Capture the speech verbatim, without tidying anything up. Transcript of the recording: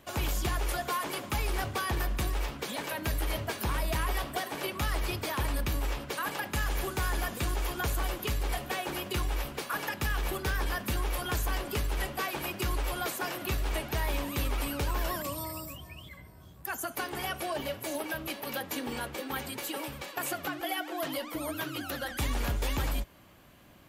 मी तुझा चिमणा तू माझी चिव, कसं चांगल्या बोले पूर्ण मी तुझा चिमणा तू माझी